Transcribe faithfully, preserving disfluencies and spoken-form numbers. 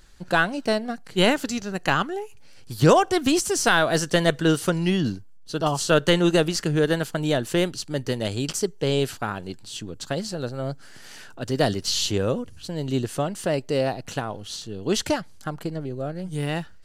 gang i Danmark. Ja, fordi den er gammel, ikke? Jo, det viste sig jo. Altså, den er blevet fornyet. Så, så den udgave, vi skal høre, den er fra nioghalvfems, men den er helt tilbage fra nitten syvogtres eller sådan noget. Og det, der er lidt sjovt, sådan en lille fun fact, det er, at Claus Ryskjær, ham kender vi jo godt, ikke? Ja.